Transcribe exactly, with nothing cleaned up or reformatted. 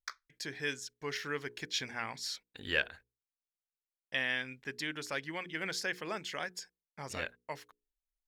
to his butcher of a kitchen house. Yeah. And the dude was like, "You want? You're gonna stay for lunch, right?" I was yeah. like, "Of course."